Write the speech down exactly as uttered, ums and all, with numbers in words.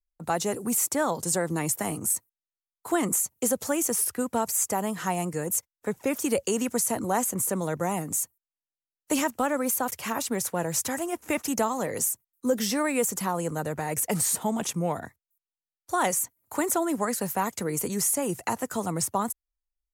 budget, we still deserve nice things. Quince is a place to scoop up stunning high-end goods for fifty to eighty percent less than similar brands. They have buttery soft cashmere sweaters starting at fifty dollars, luxurious Italian leather bags, and so much more. Plus, Quince only works with factories that use safe, ethical, and responsible